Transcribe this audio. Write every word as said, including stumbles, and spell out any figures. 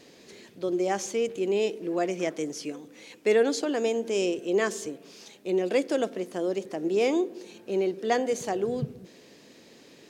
donde A C E tiene lugares de atención. Pero no solamente en A C E, en el resto de los prestadores también, en el plan de salud